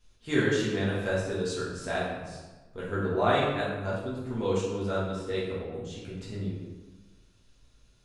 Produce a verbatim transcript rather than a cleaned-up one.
Here she manifested a certain sadness, but her delight at her husband's promotion was unmistakable, and she continued.